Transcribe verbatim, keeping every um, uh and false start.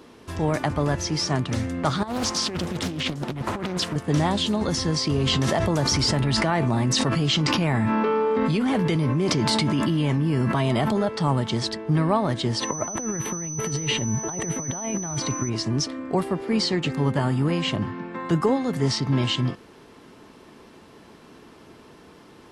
For Epilepsy Center, the highest certification in accordance with the National Association of Epilepsy Centers guidelines for patient care. You have been admitted to the E M U by an epileptologist, neurologist, or other referring physician, either for diagnostic reasons or for pre-surgical evaluation. The goal of this admission